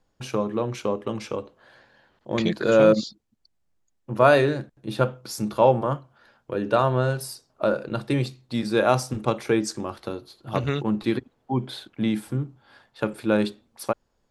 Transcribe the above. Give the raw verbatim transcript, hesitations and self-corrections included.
Shot, Long Shot, Long Shot. Okay, Und kein äh, Scheiß. weil ich habe ein bisschen Trauma, weil damals, äh, nachdem ich diese ersten paar Trades gemacht hat, habe Mhm. und die richtig gut liefen, ich habe vielleicht